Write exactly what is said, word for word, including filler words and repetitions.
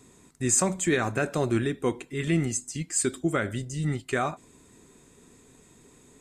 Des sanctuaires datant de l'époque hellénistique se trouvent à Vidinica.